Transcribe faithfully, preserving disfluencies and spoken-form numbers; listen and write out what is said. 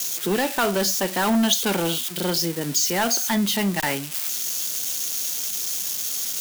cal destacar unes torres residencials en Xangai.